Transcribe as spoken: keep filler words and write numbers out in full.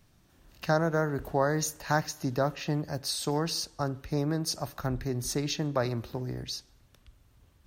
Canada requires tax deduction at source on payments of compensation by employers.